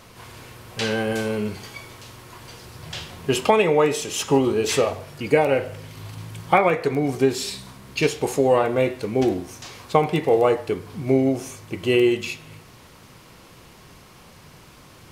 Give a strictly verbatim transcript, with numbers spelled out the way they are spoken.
And there's plenty of ways to screw this up. You gotta, I like to move this just before I make the move. Some people like to move the gauge